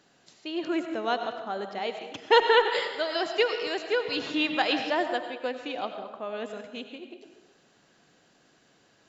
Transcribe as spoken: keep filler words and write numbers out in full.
See who is the one apologizing. No, it will still it will still be him, but it's just the frequency of your quarrels only.